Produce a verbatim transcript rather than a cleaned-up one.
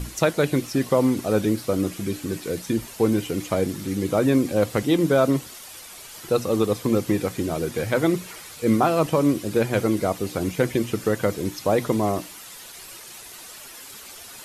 zeitgleich ins Ziel kommen, allerdings dann natürlich mit äh, zielchronisch entscheidend die Medaillen äh, vergeben werden. Das ist also das hundert Meter Finale der Herren. Im Marathon der Herren gab es einen Championship Record in zwei Komma